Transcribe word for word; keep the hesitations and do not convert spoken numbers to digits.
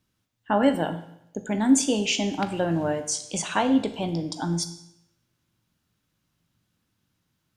However, the pronunciation of loanwords is highly dependent on the